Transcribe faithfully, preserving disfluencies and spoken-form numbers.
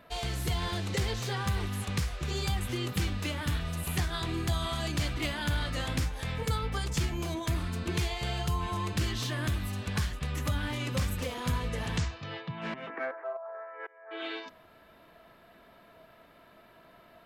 Нельзя дышать, если тебя со мной нет рядом. Но почему не убежать от твоего взгляда?